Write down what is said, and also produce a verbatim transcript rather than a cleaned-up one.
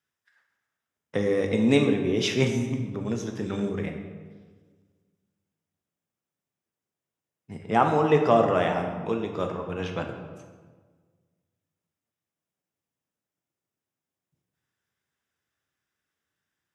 آآ النمر بيعيش فين بمناسبة النمور يعني؟ يا عم قُل لي قارة يا عم، قُل لي قارة بلاش بلد.